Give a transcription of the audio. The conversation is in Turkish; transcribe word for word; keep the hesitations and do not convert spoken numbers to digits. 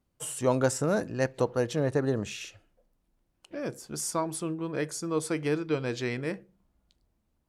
yongasını laptoplar için üretebilirmiş. Evet, biz Samsung'un Exynos'a geri döneceğini